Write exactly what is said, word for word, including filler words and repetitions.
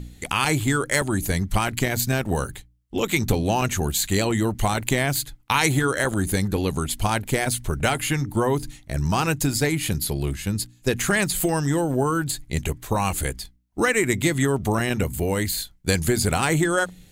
I Hear Everything Podcast Network. Looking to launch or scale your podcast? I Hear Everything delivers podcast production, growth, and monetization solutions that transform your words into profit. Ready to give your brand a voice? Then visit I Hear Everything.